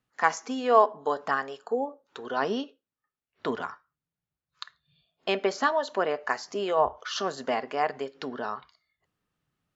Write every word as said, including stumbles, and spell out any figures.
Castillo Botánico Turai, Tura. Empezamos por el Castillo Schlossberger de Tura.